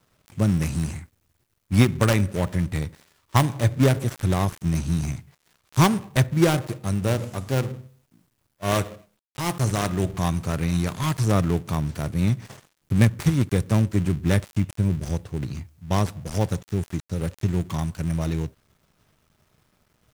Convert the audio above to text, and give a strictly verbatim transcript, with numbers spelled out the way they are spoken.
بند نہیں ہے. یہ بڑا امپورٹنٹ ہے. ہم ایف بی آر کے خلاف نہیں ہیں. ہم ایف بی آر کے اندر اگر سات ہزار لوگ کام کر رہے ہیں یا آٹھ ہزار لوگ کام کر رہے ہیں تو میں پھر یہ کہتا ہوں کہ جو بلیک شیپس ہیں وہ بہت تھوڑی ہیں. بعض بہت اچھے آفیسر اچھے لوگ کام کرنے والے ہوتے